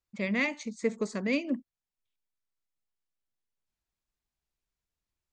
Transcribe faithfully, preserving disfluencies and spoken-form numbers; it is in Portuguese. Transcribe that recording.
internet? Você ficou sabendo?